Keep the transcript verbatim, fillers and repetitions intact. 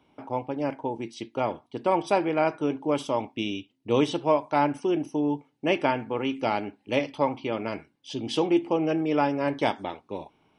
ของพยาธิโควิด สิบเก้า จะต้องใช้เวลาเกินกว่าสองปีโดยเฉพาะการฟื้นฟูในการบริการและท่องเที่ยวนั้นซึ่งทรงฤทธิ์ผลนั้นมีรายงานจากบางกอก